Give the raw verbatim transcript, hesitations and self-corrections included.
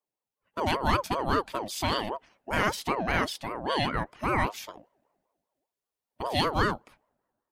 They went to work and said, "Master, master, we are perishing." "Give up.